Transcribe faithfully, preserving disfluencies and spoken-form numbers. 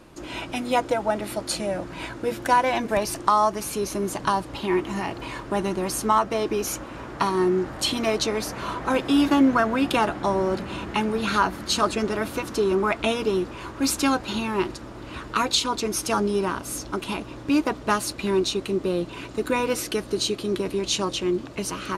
And yet they're wonderful too. We've got to embrace all the seasons of parenthood, whether they're small babies, um, teenagers, or even when we get old and we have children that are fifty and we're eighty, we're still a parent. Our children still need us, okay? Be the best parent you can be. The greatest gift that you can give your children is a happy